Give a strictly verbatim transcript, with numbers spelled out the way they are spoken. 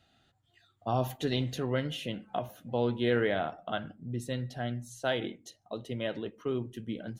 After the intervention of Bulgaria on Byzantine side it ultimately proved to be unsuccessful.